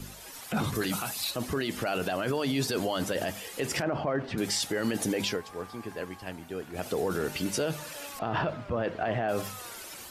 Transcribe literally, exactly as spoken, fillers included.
I'm pretty, oh, I'm pretty proud of that one. I've only used it once. I, I, it's kind of hard to experiment to make sure it's working because every time you do it, you have to order a pizza. Uh, but I have